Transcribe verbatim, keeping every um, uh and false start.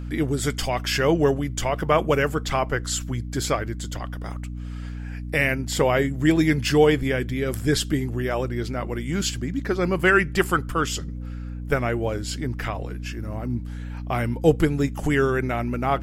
It was a talk show where we'd talk about whatever topics we decided to talk about. And so I really enjoy the idea of this being reality is not what it used to be, because I'm a very different person than I was in college. You know, I'm I'm openly queer and non-monogamous.